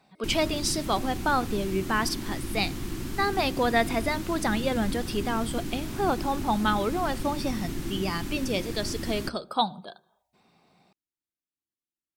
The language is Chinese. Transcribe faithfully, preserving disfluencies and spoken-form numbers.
不确定是否会暴跌逾 百分之八十。那美国的财政部长耶伦就提到说，诶，会有通膨吗？我认为风险很低啊，并且这个是可以可控的。